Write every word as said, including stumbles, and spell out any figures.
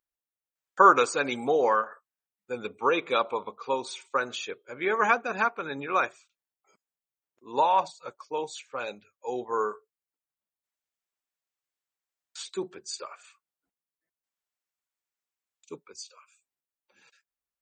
hurt us any more than the breakup of a close friendship. Have you ever had that happen in your life? Lost a close friend over stupid stuff. Stupid stuff.